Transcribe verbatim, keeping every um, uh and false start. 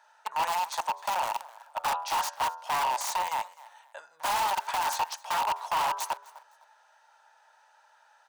range of opinion about just what Paul is saying. There in the passage, Paul records that